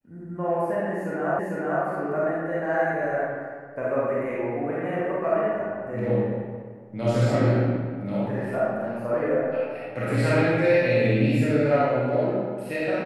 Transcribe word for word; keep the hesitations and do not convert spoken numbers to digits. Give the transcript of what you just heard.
No se mencionaba, mencionaba absolutamente nada de que, Dra- perdón, de que Goku venía de otro planeta. No, De no se sabía, ¿no? interesante, no sabía. Precisamente en el inicio de Dragon Ball Z